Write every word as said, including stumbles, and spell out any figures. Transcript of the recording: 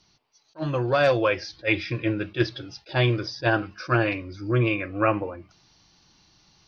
From the railway station in the distance came the sound of trains ringing and rumbling.